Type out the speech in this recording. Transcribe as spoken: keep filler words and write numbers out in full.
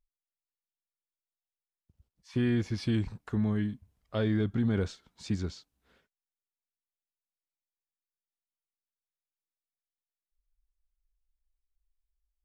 Sí, sí, sí, como y- ahí de primeras, sisas.